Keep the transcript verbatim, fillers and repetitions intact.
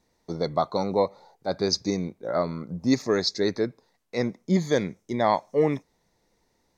the Bakongo that has been um, deforested, and even in our own